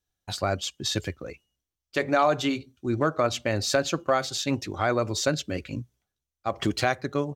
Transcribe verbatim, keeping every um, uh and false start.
Labs specifically. Technology we work on spans sensor processing to high-level sense making, up to tactical